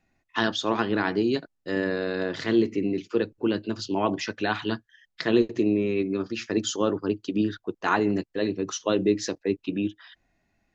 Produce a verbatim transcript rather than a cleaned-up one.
حاجه بصراحه غير عاديه. آه، خلت ان الفرق كلها تنافس مع بعض بشكل احلى. خلت ان ما فيش فريق صغير وفريق كبير، كنت عادي انك تلاقي فريق صغير بيكسب فريق كبير.